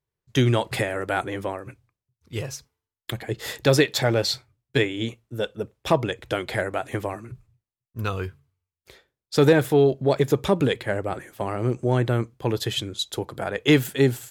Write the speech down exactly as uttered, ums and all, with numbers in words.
do not care about the environment? Yes. Okay. Does it tell us, B, that the public don't care about the environment? No. So therefore, what if the public care about the environment, why don't politicians talk about it? If if